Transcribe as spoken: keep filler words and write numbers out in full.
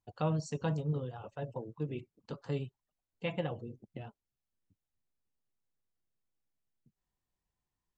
có sẽ có những người họ phải phụ cái việc thực thi các cái đầu việc. Dạ.